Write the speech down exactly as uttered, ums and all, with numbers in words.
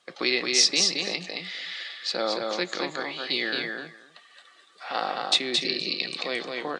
if we didn't, we didn't see, see anything. anything. So, so click, click over, over here uh, to, to the employee report